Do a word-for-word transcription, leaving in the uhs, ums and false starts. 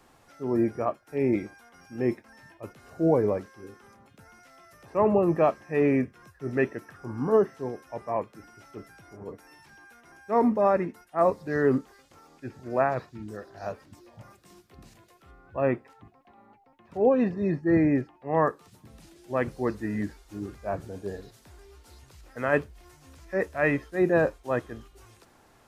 actually got paid to make a toy like this. Someone got paid to make a commercial about this specific toy. Somebody out there is laughing their asses off. Like, toys these days aren't like what they used to back in the day. And I, I say that like a